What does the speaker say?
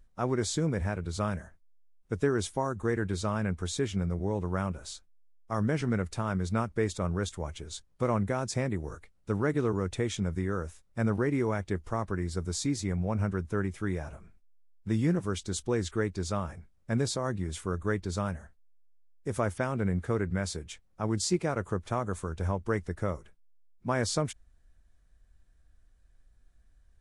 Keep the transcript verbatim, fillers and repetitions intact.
I would assume it had a designer. But there is far greater design and precision in the world around us. Our measurement of time is not based on wristwatches, but on God's handiwork, the regular rotation of the Earth, and the radioactive properties of the cesium one thirty-three atom. The universe displays great design, and this argues for a great designer. If I found an encoded message, I would seek out a cryptographer to help break the code. My assumption